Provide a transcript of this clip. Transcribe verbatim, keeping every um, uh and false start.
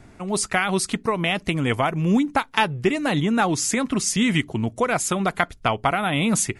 São os carros que prometem levar muita adrenalina ao centro cívico, no coração da capital paranaense,